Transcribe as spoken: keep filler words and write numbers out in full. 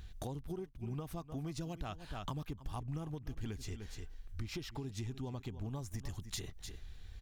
Corporate মুনাফা কমে যাওয়াটা আমাকে ভাবনার মধ্যে ফেলেছে, বিশেষ করে যেহেতু আমাকে বোনাস দিতে হচ্ছে।